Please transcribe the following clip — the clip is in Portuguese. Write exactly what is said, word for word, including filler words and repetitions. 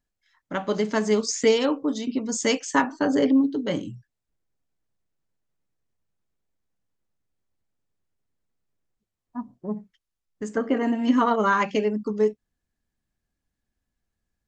para poder fazer o seu pudim, que você que sabe fazer ele muito bem. Vocês estão querendo me enrolar, querendo comer.